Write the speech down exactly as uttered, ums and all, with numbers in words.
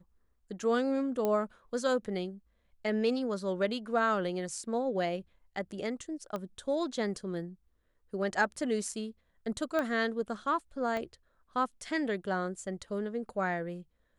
The drawing-room door was opening, and Minnie was already growling in a small way at the entrance of a tall gentleman, who went up to Lucy and took her hand with a half-polite, half-tender glance and tone of inquiry.